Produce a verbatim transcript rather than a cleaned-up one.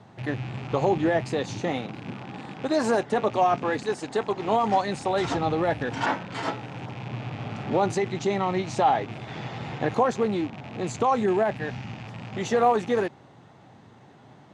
to hold your excess chain. But this is a typical operation. This is a typical normal installation of the wrecker. One safety chain on each side. And of course, when you install your wrecker, you should always give it a